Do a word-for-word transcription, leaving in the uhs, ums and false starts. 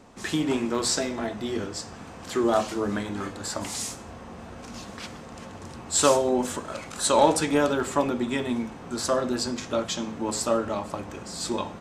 repeating those same ideas throughout the remainder of the song. So, so altogether, from the beginning, the start of this introduction, we'll start it off like this, slow.